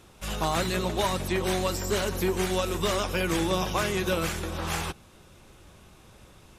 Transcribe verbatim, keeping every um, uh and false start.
عن الغاتئ والساتئ والباحر وحيدا